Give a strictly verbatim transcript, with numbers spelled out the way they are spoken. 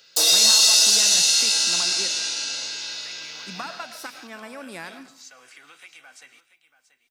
May hawak ko yan na stick na maliit. Ibabagsak niya ngayon yan.